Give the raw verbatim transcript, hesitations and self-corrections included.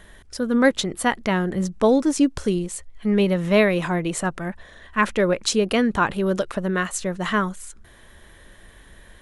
So the merchant sat down as bold as you please, and made a very hearty supper, after which he again thought he would look for the master of the house.